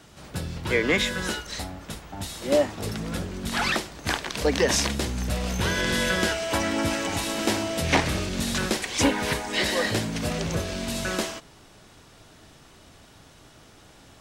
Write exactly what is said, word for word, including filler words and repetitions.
Your initials? Yeah. Like this. See?